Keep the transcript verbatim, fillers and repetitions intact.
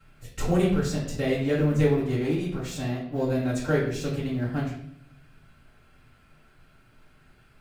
twenty percent today, and the other one's able to give eighty percent, well then that's great, you're still getting your one hundred.